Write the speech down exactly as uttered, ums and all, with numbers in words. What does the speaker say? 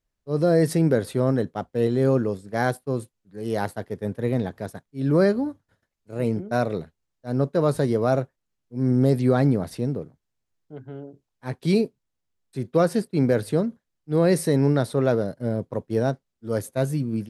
Toda esa inversión, el papeleo, los gastos, y hasta que te entreguen la casa. Y luego Ujú, rentarla. O sea, no te vas a llevar un medio año haciéndolo. ujú, Aquí, si tú haces tu inversión, no es en una sola eh, propiedad, lo estás dividiendo